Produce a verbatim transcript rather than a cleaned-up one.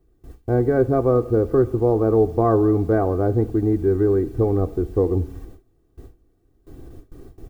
Uh, guys, how about, uh, first of all, that old barroom ballad? I think we need to really tone up this program.